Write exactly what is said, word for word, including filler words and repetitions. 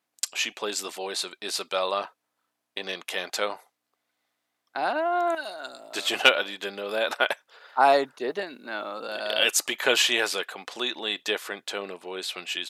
she plays the voice of Isabella in Encanto. Ah. Did you know? You didn't know that? I didn't know that. It's because she has a completely different tone of voice when she's